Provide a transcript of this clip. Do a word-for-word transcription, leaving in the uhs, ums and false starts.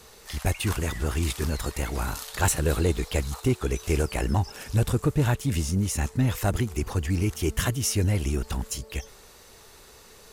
qui pâturent l'herbe riche de notre terroir. Grâce à leur lait de qualité collecté localement, notre coopérative Isigny Sainte-Mère fabrique des produits laitiers traditionnels et authentiques.